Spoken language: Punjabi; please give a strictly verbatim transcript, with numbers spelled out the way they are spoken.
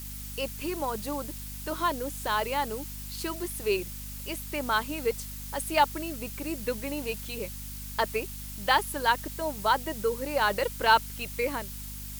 ਇੱਥੇ ਮੌਜੂਦ ਤੁਹਾਨੂੰ ਸਾਰਿਆਂ ਨੂੰ ਸ਼ੁਭ ਸਵੇਰ। ਇਸ ਤਿਮਾਹੀ ਵਿੱਚ ਅਸੀਂ ਆਪਣੀ ਵਿਕਰੀ ਦੁੱਗਣੀ ਵੇਖੀ ਹੈ ਅਤੇ ਦਸ ਲੱਖ ਤੋਂ ਵੱਧ ਦੂਹਰੇ ਆਰਡਰ ਪ੍ਰਾਪਤ ਕੀਤੇ ਹਨ।